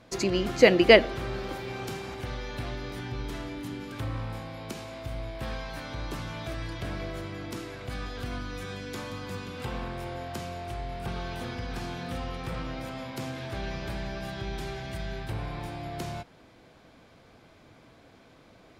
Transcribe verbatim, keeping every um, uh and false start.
TV Chandigarh.